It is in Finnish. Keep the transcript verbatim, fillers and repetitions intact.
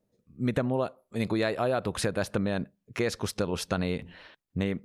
mitä mulla niin kuin jäi ajatuksia tästä meidän keskustelusta, niin, niin